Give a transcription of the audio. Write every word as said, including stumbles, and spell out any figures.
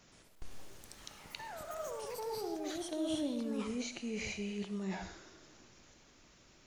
старые индийские фильмы